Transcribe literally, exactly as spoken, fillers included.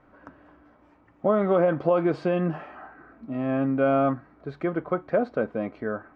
We're going to go ahead and plug this in and uh, just give it a quick test, I think, here.